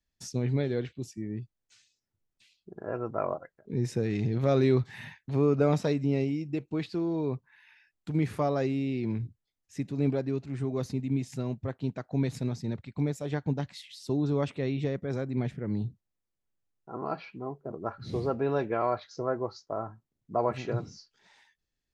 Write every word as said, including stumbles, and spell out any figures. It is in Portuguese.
são os melhores possíveis. Era da hora, cara. Isso aí, valeu. Vou dar uma saidinha aí, depois tu, tu me fala aí se tu lembrar de outro jogo assim de missão pra quem tá começando assim, né? Porque começar já com Dark Souls, eu acho que aí já é pesado demais pra mim. Eu não acho não, cara. Dark Souls é bem legal, acho que você vai gostar. Dá uma chance.